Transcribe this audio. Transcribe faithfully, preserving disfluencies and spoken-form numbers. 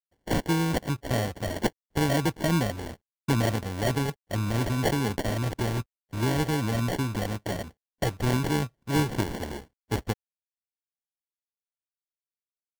Accurate and perfect. Leather pendant. No matter the level, emergency or damage rate, you're the one to get it done. A danger